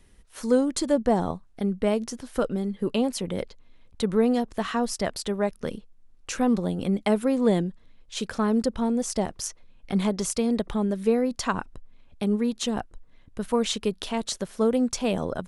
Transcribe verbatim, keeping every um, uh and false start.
flew to the bell and begged the footman who answered it to bring up the house steps directly. Trembling in every limb, she climbed upon the steps and had to stand upon the very top and reach up before she could catch the floating tail of